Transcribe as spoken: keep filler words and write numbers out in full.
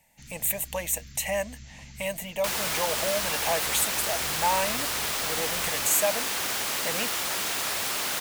In fifth place at ten, Anthony Duncan and Joel Holm in a tie for sixth at nine, Whittier Lincoln at seven, and eighth